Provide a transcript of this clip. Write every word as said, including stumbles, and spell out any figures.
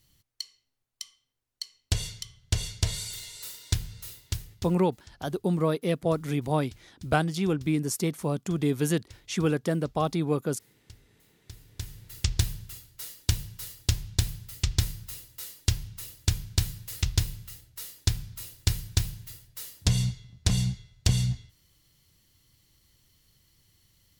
Pangrop at the Umroi Airport Ribhoi. Banerjee will be in the state for her two-day visit. She will attend the party workers'